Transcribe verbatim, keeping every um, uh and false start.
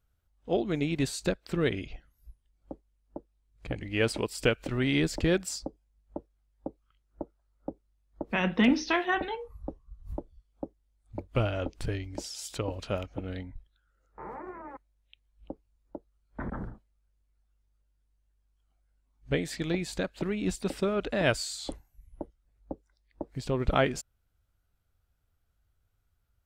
All we need is step three. Can you guess what step three is, kids? Bad things start happening? Bad things start happening. Basically, step three is the third S. We start with I.